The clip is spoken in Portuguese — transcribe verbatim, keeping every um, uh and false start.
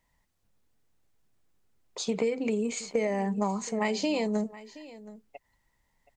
Que delícia! Nossa, imagina.